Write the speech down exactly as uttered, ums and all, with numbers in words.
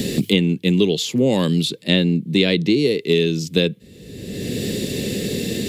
in, in little swarms. And the idea is that